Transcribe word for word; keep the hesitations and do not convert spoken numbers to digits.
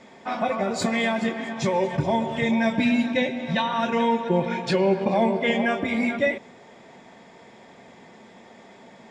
हर घर सुने आज, जो भौंके नबी के यारों को, जो भौंके नबी के